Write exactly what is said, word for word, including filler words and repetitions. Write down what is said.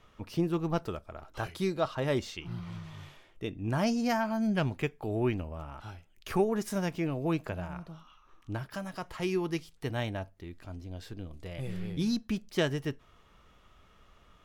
もう金属バットだから打球が速いし、はい、で内野安打も結構多いのは、はい、強烈な打球が多いからなかなか対応できてないなっていう感じがするので、いいピッチャー出て